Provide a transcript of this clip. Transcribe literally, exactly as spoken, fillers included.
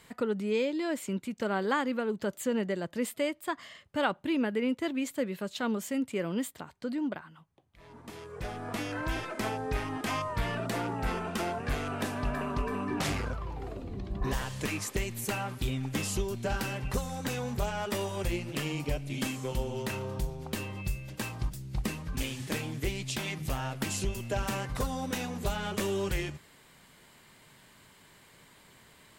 Quello di Elio e si intitola La rivalutazione della tristezza, però prima dell'intervista vi facciamo sentire un estratto di un brano. La tristezza viene vissuta come un valore negativo, mentre invece va vissuta come un valore